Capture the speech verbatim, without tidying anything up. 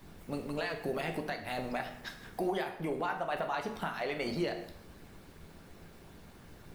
มึงมึงแรกกูไม่ให้กูแต่งแทนมึงไหมกูอยากอยู่บ้านสบายๆชิบหายเลยเนี่ยเฮีย